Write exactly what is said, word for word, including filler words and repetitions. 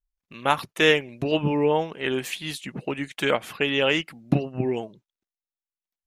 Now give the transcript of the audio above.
Martin Bourboulon est le fils du producteur Frédéric Bourboulon.